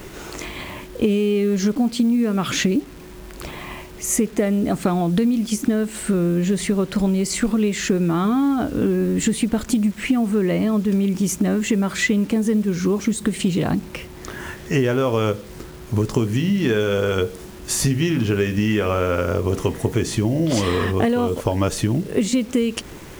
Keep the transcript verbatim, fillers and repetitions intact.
Et je continue à marcher. Cette année, enfin, en deux mille dix-neuf, euh, je suis retournée sur les chemins. Euh, je suis partie du Puy-en-Velay en deux mille dix-neuf. J'ai marché une quinzaine de jours jusqu'à Figeac. Et alors, euh, votre vie euh, civile, j'allais dire, euh, votre profession, euh, votre alors, formation? J'étais